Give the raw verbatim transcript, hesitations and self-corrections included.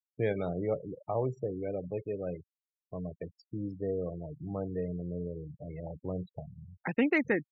Yeah, no, you. I always say you gotta book it like on like a Tuesday or like Monday in the middle of like at lunchtime. I think they said